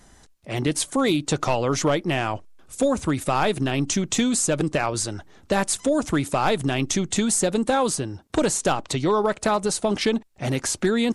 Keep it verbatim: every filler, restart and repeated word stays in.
And it's free to callers right now. four three five, nine two two, seven thousand. That's four three five, nine two two, seven thousand. Put a stop to your erectile dysfunction and experience